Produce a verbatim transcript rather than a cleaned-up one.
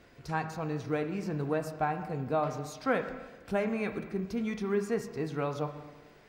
Attacks on Israelis in the West Bank and Gaza Strip, claiming it would continue to resist Israel's